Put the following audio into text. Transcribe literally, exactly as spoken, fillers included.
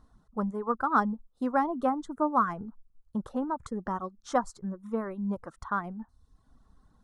When they were gone, he ran again to the lime, and came up to the battle just in the very nick of time.